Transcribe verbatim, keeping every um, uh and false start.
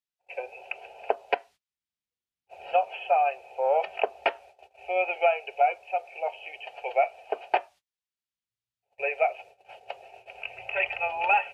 Not signed for. Further roundabout, Temple lost you to cover. I believe that's taken a left